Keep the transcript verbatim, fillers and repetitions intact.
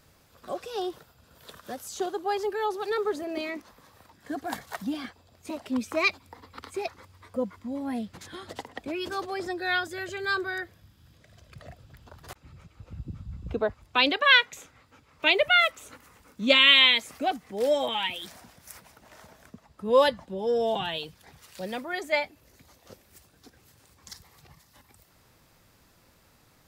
Okay, let's show the boys and girls what number's in there. Cooper, yeah. Sit, can you sit? Sit. Good boy. There you go, boys and girls. There's your number. Cooper, find a box. Find a box. Yes, good boy. Good boy. What number is it?